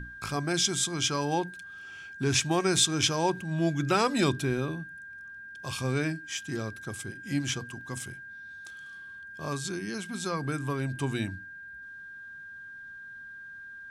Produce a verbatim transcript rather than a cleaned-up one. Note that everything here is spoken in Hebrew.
חמש עשרה שעות ל-שמונה עשרה שעות מוקדם יותר אחרי שתיית קפה, אם שתו קפה. אז יש בזה הרבה דברים טובים.